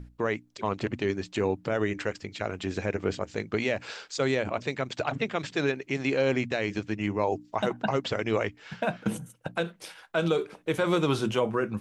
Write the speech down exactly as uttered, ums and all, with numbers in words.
great time to be doing this job. Very interesting challenges ahead of us, I think. But yeah, so yeah, I think I'm st- I think I'm still in, in the early days of the new role. I hope I hope so anyway. and and look, if ever there was a job written